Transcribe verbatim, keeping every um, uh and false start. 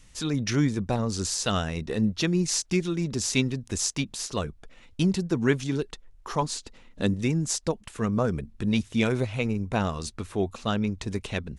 Sully drew the boughs aside, and Jimmy steadily descended the steep slope, entered the rivulet, crossed, and then stopped for a moment beneath the overhanging boughs before climbing to the cabin.